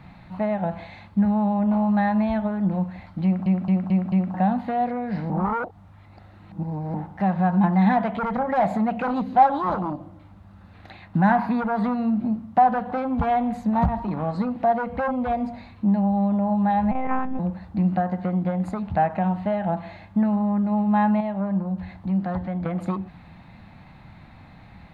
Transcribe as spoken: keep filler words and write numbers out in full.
faire non, non, ma mère, non, du, du, du, du, du, qu'un faire jour. Cava manada che retrolesse, mais qu'elle y fallait. Ma fille was une pas de pendence, ma fille was une pas de pendence. Non, non, ma mère, non, d'une pas de pendence, c'est pas qu'un faire. Non, non, ma mère, non, d'une pas de pendence.